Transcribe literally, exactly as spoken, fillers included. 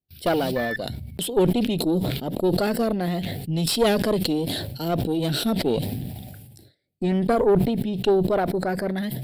चला जाएगा। उस ओ टी पी को आपको क्या करना है, नीचे आकर के आप यहाँ पे इंटर ओ टी पी के ऊपर आपको क्या करना है,